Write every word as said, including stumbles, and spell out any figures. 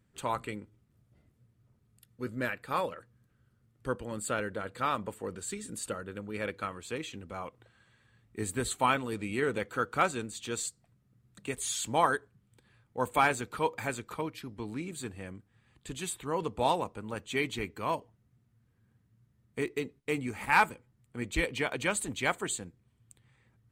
talking with Matt Collar, Purple Insider dot com, before the season started, and we had a conversation about, is this finally the year that Kirk Cousins just gets smart, or if has a, co- has a coach who believes in him to just throw the ball up and let J J go? It, it, and you have him. I mean, J- J- Justin Jefferson,